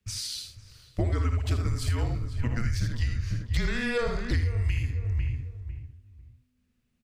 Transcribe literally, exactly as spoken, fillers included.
Póngale mucha atención lo que dice aquí. Crea en mí.